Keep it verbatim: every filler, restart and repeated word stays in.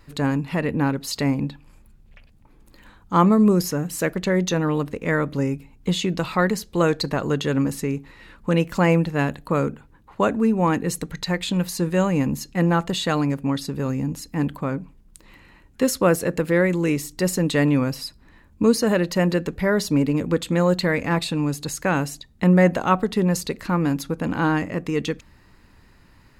done had it not abstained. Amr Moussa, Secretary General of the Arab League, issued the hardest blow to that legitimacy when he claimed that, quote, what we want is the protection of civilians and not the shelling of more civilians, end quote. This was, at the very least, disingenuous. Moussa had attended the Paris meeting at which military action was discussed and made the opportunistic comments with an eye at the Egyptian.